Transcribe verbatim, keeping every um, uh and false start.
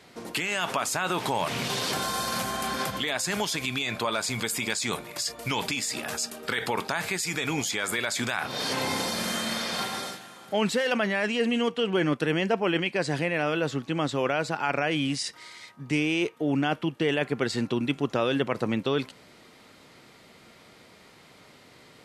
¿Qué ha pasado con...? Le hacemos seguimiento a las investigaciones, noticias, reportajes y denuncias de la ciudad. once de la mañana, diez minutos. Bueno, tremenda polémica se ha generado en las últimas horas a raíz de una tutela que presentó un diputado del departamento del